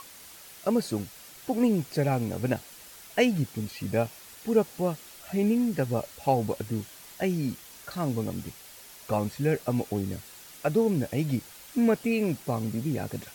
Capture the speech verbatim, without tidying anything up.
ꯑꯃꯁꯨꯡ ꯄꯨꯛꯅꯤꯡ ꯆꯔꯥꯡꯅꯕꯅ ꯑꯩꯒꯤ ꯄꯨꯟꯁꯤꯗ ꯄꯨꯔꯛꯄ ꯍꯩꯅꯤꯡꯗꯕ ꯐꯥꯎꯕ ꯑꯗꯨ ꯑꯩ ꯈꯥꯡꯕ ꯉꯝꯗꯦ꯫ ꯀꯥꯎꯟꯁꯦꯂꯔ ꯑꯃ ꯑꯣꯏꯅ ꯑꯗꯣꯝꯅ ꯑꯩꯒꯤ ꯃꯇꯦꯡ ꯄꯥꯡꯕꯤꯕ ꯌꯥꯒꯗ꯭ꯔꯥ?